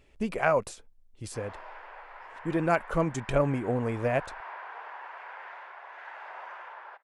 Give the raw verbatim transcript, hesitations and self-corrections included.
"Speak out," he said. "You did not come to tell me only that."